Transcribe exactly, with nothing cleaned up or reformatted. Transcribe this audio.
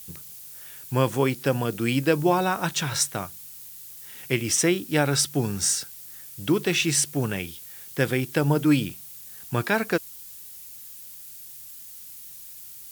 Mă voi tămădui de boala aceasta. Elisei i-a răspuns: du-te și spune-i, te vei tămădui, măcar că